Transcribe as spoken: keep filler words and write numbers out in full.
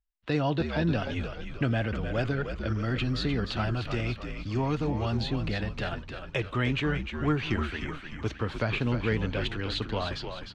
They all depend on you. No matter the weather, emergency, or time of day, you're the ones who get it done. At Grainger, we're here for you with professional-grade industrial supplies.